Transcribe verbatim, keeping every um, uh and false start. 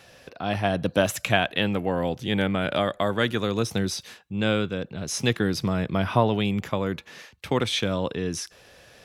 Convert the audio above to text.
I had the best cat in the world. You know, my our, our regular listeners know that uh, Snickers, my my Halloween colored tortoiseshell, is